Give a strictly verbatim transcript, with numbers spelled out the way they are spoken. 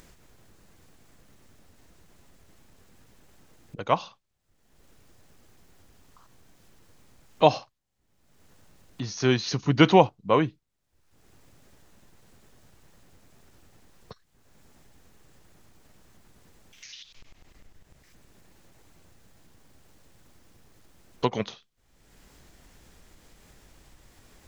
D'accord? Oh, il se, il se fout de toi. Bah oui. Ton compte.